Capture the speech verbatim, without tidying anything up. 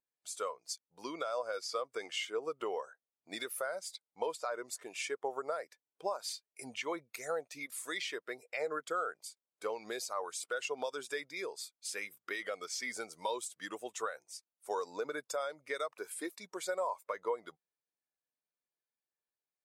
Stones. Blue Nile has something she'll adore. Need it fast? Most items can ship overnight. Plus, enjoy guaranteed free shipping and returns. Don't miss our special Mother's Day deals. Save big on the season's most beautiful trends. For a limited time, get up to fifty percent off by going to